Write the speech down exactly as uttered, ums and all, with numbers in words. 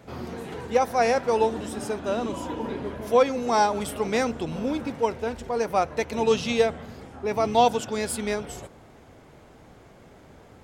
E a FAEP, ao longo dos sessenta anos, foi uma, um instrumento muito importante para levar tecnologia, levar novos conhecimentos,